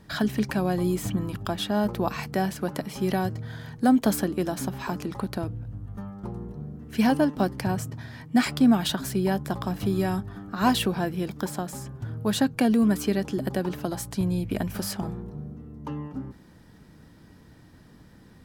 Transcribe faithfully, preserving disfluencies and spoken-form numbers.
خلف الكواليس من نقاشات وأحداث وتأثيرات لم تصل إلى صفحات الكتب. في هذا البودكاست نحكي مع شخصيات ثقافية عاشوا هذه القصص وشكلوا مسيرة الأدب الفلسطيني بأنفسهم.